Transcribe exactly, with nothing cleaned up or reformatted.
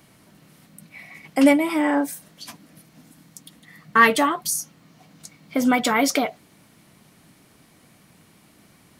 And then I have eye drops, because my dry eyes get